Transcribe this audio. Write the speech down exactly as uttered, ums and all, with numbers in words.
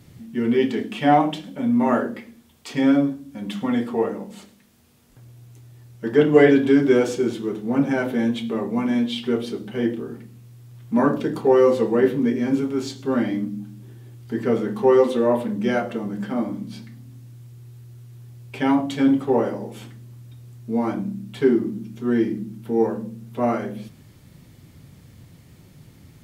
You'll need to count and mark ten and twenty coils. A good way to do this is with one half inch by one inch strips of paper. Mark the coils away from the ends of the spring because the coils are often gapped on the cones. Count ten coils. One, two, three, four, five,